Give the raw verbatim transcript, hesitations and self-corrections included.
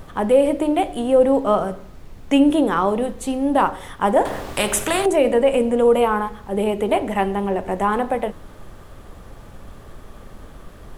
അദ്ദേഹത്തിൻ്റെ ഈ ഒരു തിങ്കിങ്, ആ ഒരു ചിന്ത അത് എക്സ്പ്ലെയിൻ ചെയ്തത് എന്തിലൂടെയാണ്? അദ്ദേഹത്തിൻ്റെ ഗ്രന്ഥങ്ങളിൽ പ്രധാനപ്പെട്ട